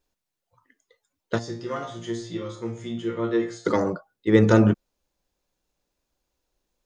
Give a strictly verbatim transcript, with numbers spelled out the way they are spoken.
La settimana successiva sconfigge Roderick Strong, diventando